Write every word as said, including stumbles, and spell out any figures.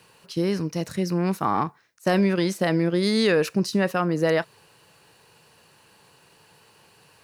OK, ils ont peut-être raison. Enfin, ça a mûri, ça a mûri, heu, je continue à faire mes allers